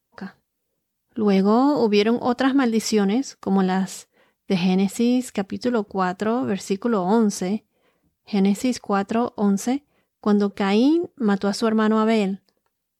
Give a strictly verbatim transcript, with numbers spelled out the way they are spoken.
Luego hubieron otras maldiciones, como las de Génesis capítulo cuatro, versículo once. Génesis cuatro, once, cuando Caín mató a su hermano Abel.